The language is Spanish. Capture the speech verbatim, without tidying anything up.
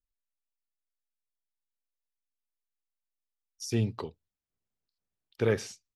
cinco, tres,